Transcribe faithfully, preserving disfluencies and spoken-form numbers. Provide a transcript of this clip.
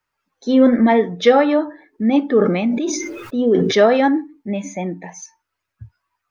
Kiun malĝojo ne turmentis, tiu ĝojon ne sentas.